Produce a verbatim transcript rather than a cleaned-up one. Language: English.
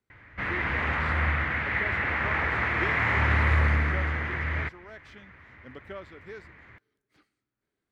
Because of his resurrection and because of his